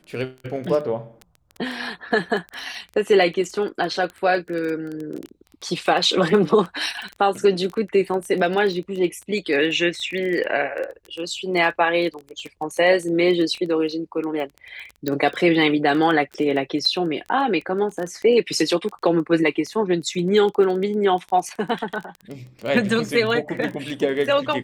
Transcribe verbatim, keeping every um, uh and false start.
Tu réponds quoi, toi? Ça, c'est la question à chaque fois que, hum, qui fâche vraiment. Parce que du coup, t'es censé. Bah, moi, du coup, j'explique. euh, Je suis, euh, je suis née à Paris, donc je suis française, mais je suis d'origine colombienne. Donc après vient évidemment la, clé- la question, mais ah, mais comment ça se fait? Et puis c'est surtout que quand on me pose la question, je ne suis ni en Colombie ni en France. Ouais, du coup, Donc c'est c'est vrai beaucoup que plus compliqué à c'est encore expliquer.